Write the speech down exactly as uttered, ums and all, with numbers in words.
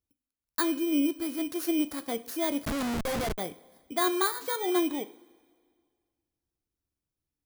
आं दिनैनि प्रेजेन्टेसननि थाखाय थियारि खालामनाय जाबाय। दा मा जाबावनांगौ?